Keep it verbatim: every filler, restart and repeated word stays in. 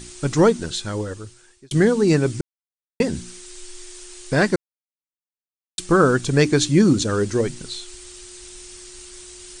Adroitness, however, is merely an ability to win. Back of the spur to make us use our adroitness.